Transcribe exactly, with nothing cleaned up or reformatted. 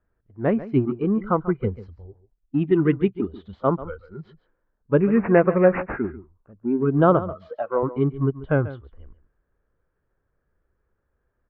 It may seem incomprehensible, even ridiculous to some persons, but it is nevertheless true that we were none of us ever on intimate terms with him.